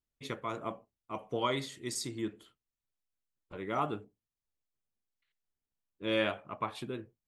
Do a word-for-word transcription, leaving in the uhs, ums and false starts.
a- a- após esse rito, tá ligado? É, a partir dali.